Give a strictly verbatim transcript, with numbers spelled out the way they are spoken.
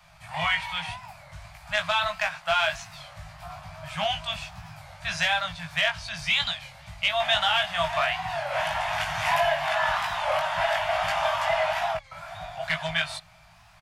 Justos levaram cartazes. Juntos fizeram diversos hinos em homenagem ao país. O que começou